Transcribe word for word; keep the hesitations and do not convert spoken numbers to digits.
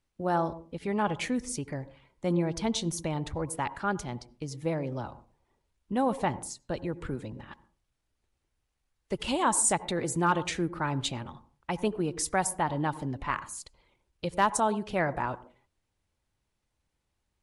Well, if you're not a truth seeker, then your attention span towards that content is very low. No offense, but you're proving that. The Chaos Sector is not a true crime channel. I think we expressed that enough in the past. If that's all you care about,